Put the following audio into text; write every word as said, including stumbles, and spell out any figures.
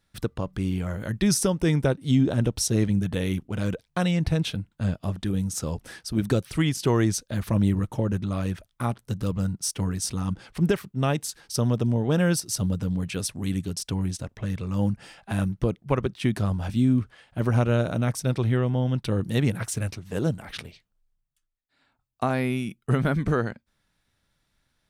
the puppy or, or do something that you end up saving the day without any intention uh, of doing so. So we've got three stories uh, from you recorded live at the Dublin Story Slam from different nights. Some of them were winners, some of them were just really good stories that played alone. Um, but what about you, Com? Have you ever had a, an accidental hero moment, or maybe an accidental villain actually? I remember